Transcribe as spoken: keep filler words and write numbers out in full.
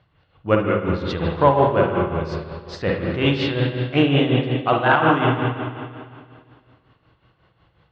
Whether it was Jim Crow, whether it was segregation, and allowing